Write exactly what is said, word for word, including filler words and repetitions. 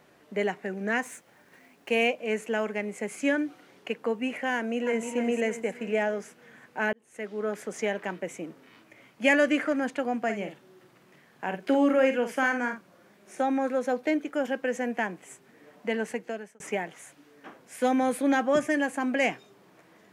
de la FEUNAS, que es la organización que cobija a miles, a miles y miles de afiliados al Seguro Social Campesino. Ya lo dijo nuestro compañero, Arturo y Rosana somos los auténticos representantes de los sectores sociales. Somos una voz en la Asamblea.